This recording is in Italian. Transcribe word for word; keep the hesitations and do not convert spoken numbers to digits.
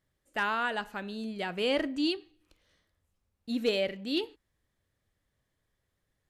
sta la famiglia Verdi, i Verdi,